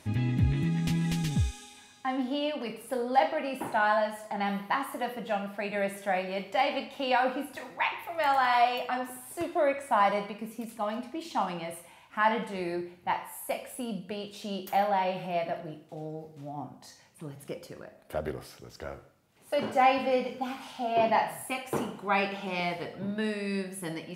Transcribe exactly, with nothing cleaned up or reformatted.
I'm here with celebrity stylist and ambassador for John Frieda Australia, David Keogh. He's direct from L A. I'm super excited because he's going to be showing us how to do that sexy, beachy L A hair that we all want. So let's get to it. Fabulous, let's go. So David, that hair, that sexy, great hair that moves and that you